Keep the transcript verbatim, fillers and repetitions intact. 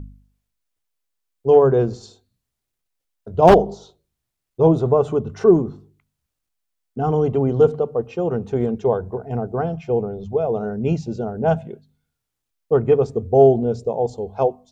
Lord, as adults, those of us with the truth, not only do we lift up our children to you and to our and our grandchildren as well, and our nieces and our nephews, Lord, give us the boldness to also help